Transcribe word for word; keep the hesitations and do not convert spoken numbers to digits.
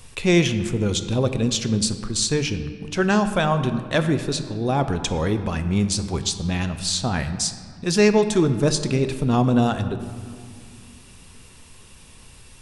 occasion for those delicate instruments of precision which are now found in every physical laboratory, by means of which the man of science is able to investigate phenomena and